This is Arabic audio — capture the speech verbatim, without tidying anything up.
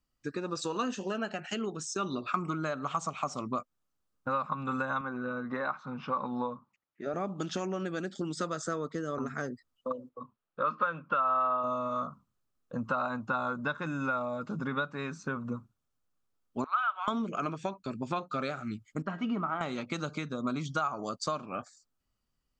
ده كده بس، والله شغلنا كان حلو، بس يلا الحمد لله اللي حصل حصل بقى. يلا الحمد لله، يعمل الجاي احسن ان شاء الله. يا رب ان شاء الله نبقى ندخل مسابقة سوا كده ولا ان حاجة. شاء الله. يا اسطى انت انت انت داخل تدريبات ايه الصيف ده؟ والله يا ابو عمرو انا بفكر بفكر يعني انت هتيجي معايا كده كده، ماليش دعوة، اتصرف.